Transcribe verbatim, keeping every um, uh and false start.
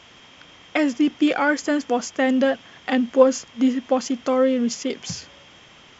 S D P R stands for standard and Poor's Depository Receipts